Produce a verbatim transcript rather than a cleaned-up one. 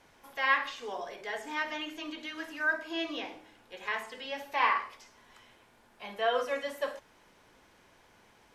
Factual. It doesn't have anything to do with your opinion. It has to be a fact. And those are the